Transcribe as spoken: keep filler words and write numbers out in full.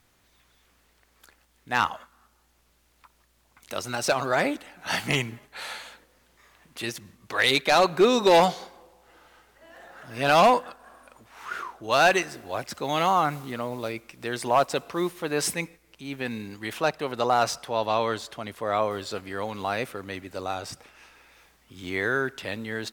Now, doesn't that sound right? I mean, just break out Google. You know, what is, what's going on? You know, like there's lots of proof for this. Think, even reflect over the last twelve hours, twenty-four hours of your own life, or maybe the last year, ten years,